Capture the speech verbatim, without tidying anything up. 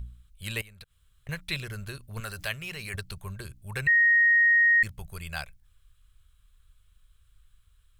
இல்லையென்றால் கிணற்றிலிருந்து உனது தண்ணீரை எடுத்துக்கொண்டு உடனே தீர்ப்பு கூறினார்.